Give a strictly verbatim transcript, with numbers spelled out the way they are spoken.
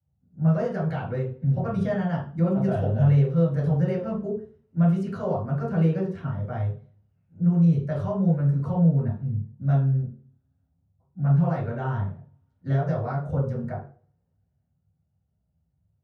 มันก็จะจำกัดเลยเพราะมันมีแค่นั้นอ่ะย้อนจะถมทะเลเพิ่มแต่ถมทะเลเพิ่มปุ๊บมันฟิสิกอลอ่ะมันก็ทะเลก็จะหายไปนู่นนี่แต่ข้อมูลมันคือข้อมูลอ่ะมันมันเท่าไหร่ก็ได้แล้วแต่ว่าคนจำกัด